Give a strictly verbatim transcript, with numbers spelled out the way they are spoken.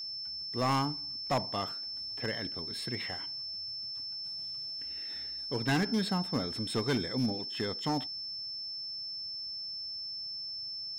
lá dabbach tar elpa sricha. Och dan het New South Wales som så gille om mot tjört sånt